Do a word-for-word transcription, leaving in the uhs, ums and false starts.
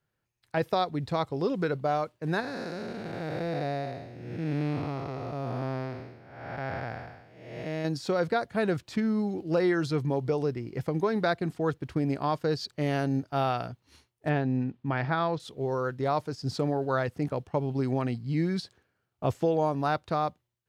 I thought we'd talk a little bit about, and that, and so I've got kind of two layers of mobility. If I'm going back and forth between the office and, uh, and my house, or the office and somewhere where I think I'll probably want to use a full-on laptop,